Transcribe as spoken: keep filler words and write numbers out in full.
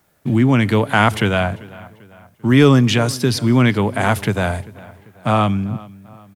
We want to go after that. Real injustice, we want to go after that. Um,